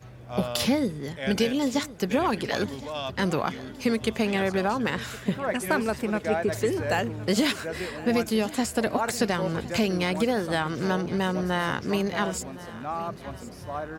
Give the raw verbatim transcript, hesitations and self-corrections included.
Okej, men det är väl en jättebra grej ändå. Hur mycket pengar du blev av med? Jag samlat till något riktigt fint där. Ja, men vet du, jag testade också den pengagrejen. Men, men min äldsta...